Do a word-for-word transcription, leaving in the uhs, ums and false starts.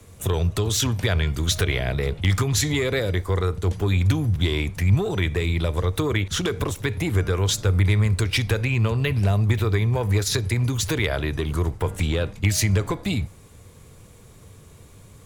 Pronto sul piano industriale. Il consigliere ha ricordato poi i dubbi e i timori dei lavoratori sulle prospettive dello stabilimento cittadino nell'ambito dei nuovi assetti industriali del gruppo Fiat. Il sindaco P